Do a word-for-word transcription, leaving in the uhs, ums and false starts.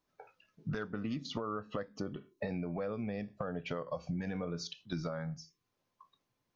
Their beliefs were reflected in the well-made furniture of minimalist designs.